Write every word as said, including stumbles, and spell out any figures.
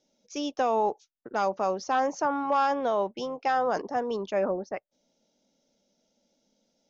知道流浮山深灣路邊間雲吞麵最好食